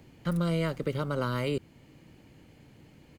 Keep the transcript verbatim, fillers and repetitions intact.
ทำไมอ่ะแกไปทำอะไร